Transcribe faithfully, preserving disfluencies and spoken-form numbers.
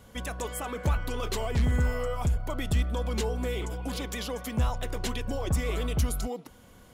Ведь я тот самый поддулокой. Победить новый ноунейм. Уже вижу финал, это будет мой день. Я не чувствую